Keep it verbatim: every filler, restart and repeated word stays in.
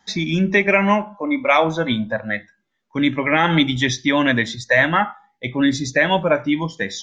si integrano con i browser internet, con i programmi di gestione del sistema e con il sistema operativo stesso.